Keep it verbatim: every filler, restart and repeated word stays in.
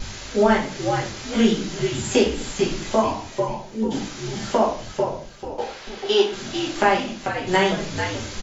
One, one, three, six, six, four, four, four, four, eight, five, nine, nine.